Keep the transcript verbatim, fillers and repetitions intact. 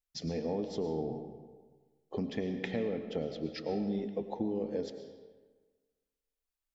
This may also contain characters which only occur as